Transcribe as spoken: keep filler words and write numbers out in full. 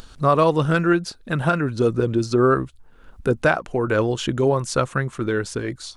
Not all the hundreds and hundreds of them deserved that that poor devil should go on suffering for their sakes.